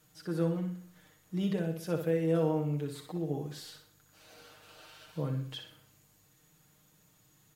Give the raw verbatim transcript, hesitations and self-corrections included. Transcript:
gesungen, Lieder zur Verehrung des Gurus. Und